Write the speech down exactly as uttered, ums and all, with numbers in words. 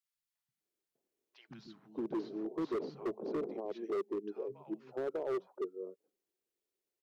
Die Besuche des Fuchses haben seitdem mit einem Liebhaber aufgehört.